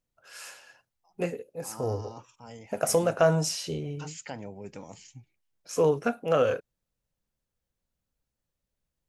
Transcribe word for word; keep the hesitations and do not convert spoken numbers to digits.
で、そああ、はい、う。なんかそんなはい。感じ。確かに覚えてます。そう、だから、